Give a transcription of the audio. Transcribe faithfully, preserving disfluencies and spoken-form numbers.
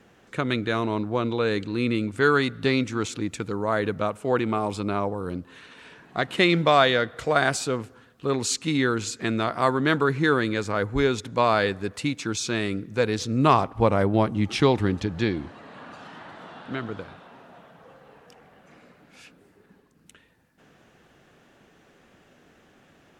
coming down on one leg, leaning very dangerously to the right, about forty miles an hour. And I came by a class of little skiers, and I remember hearing as I whizzed by the teacher saying, "That is not what I want you children to do." Remember that.